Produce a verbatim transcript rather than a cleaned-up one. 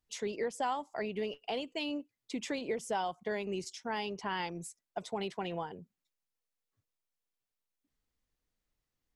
treat yourself? Are you doing anything to treat yourself during these trying times of twenty twenty-one?